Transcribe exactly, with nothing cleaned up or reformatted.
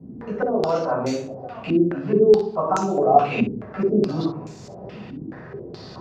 इतना गौर कर ले कि ये जो पतंग उड़ा के किसी दूसरे